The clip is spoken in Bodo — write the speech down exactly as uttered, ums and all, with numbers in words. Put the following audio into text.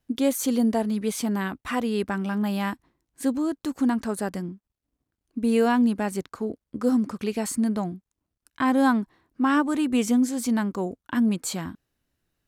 गेस सिलिन्डारनि बेसेना फारियै बांलांनाया जोबोद दुखु नांथाव जादों। बेयो आंनि बाजेटखौ गोहोम खोख्लैगासिनो दं, आरो आं माबोरै बेजों जुजिनांगौ आं मिथिया।